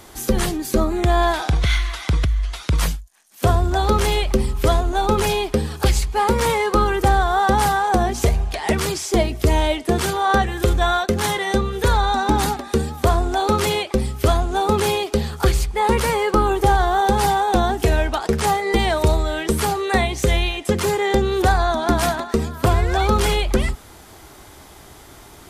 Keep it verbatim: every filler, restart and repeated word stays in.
Soon sonra follow me, follow me. Aşk benle burada. Şeker mi şeker tadı var dudaklarımda. Follow me, follow me. Aşk nerede burada? Gör bak benle olursan her şey tıkırında. Follow me.